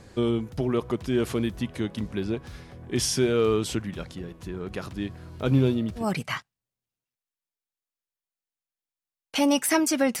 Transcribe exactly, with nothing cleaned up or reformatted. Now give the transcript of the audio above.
euh, pour leur côté phonétique euh, qui me plaisait. Et c'est euh, celui-là qui a été euh, gardé à l'unanimité. 패닉 삼 집을